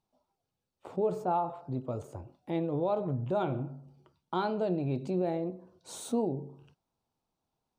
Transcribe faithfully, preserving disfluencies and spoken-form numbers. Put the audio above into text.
force of repulsion, and work done on the negative ion show